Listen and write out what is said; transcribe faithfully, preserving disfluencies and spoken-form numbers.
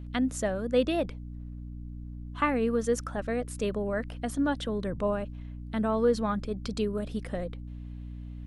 And so they did. Harry was as clever at stable work as a much older boy, and always wanted to do what he could.